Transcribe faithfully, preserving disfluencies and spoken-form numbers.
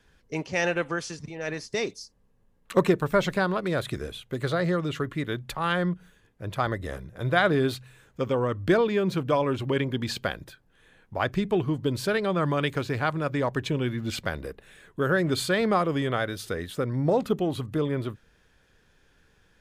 in Canada versus the United States. Okay, Professor Cam, let me ask you this, because I hear this repeated time and time again, and that is that there are billions of dollars waiting to be spent by people who've been sitting on their money because they haven't had the opportunity to spend it. We're hearing the same out of the United States, that multiples of billions of